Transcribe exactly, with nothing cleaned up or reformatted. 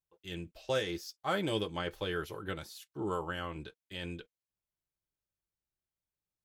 in place, I know that my players are going to screw around and